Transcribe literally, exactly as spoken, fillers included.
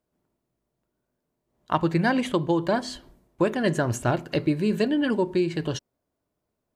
Από την άλλη στον Bottas που έκανε jump start, επειδή δεν ενεργοποίησε το